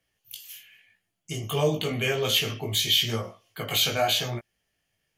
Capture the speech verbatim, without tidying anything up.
Inclou també la circumcisió, que passarà a ser una